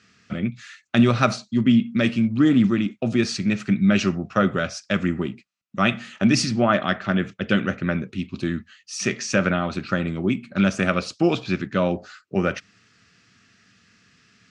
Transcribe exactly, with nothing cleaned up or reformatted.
and you'll have you'll be making really, really obvious, significant, measurable progress every week, right? And this is why I kind of I don't recommend that people do six, seven hours of training a week unless they have a sport-specific goal or they're